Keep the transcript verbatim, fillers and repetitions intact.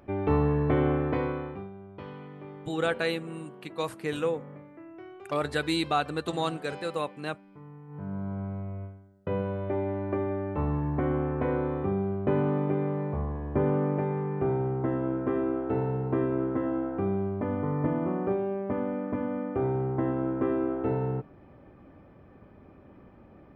पूरा time kick off खेल लो और जब भी बाद में तुम ऑन करते हो तो अपने आप